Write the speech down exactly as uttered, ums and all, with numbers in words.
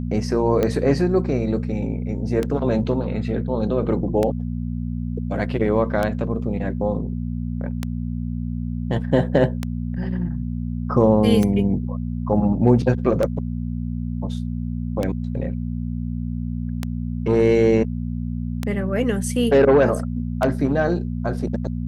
Eso, eso, eso es lo que, lo que en cierto momento me, en cierto momento me preocupó. Ahora que veo acá esta oportunidad con, bueno, Sí, sí. con, con muchas plataformas podemos tener. Eh, Pero bueno, sí. pero bueno, Así. al final, al final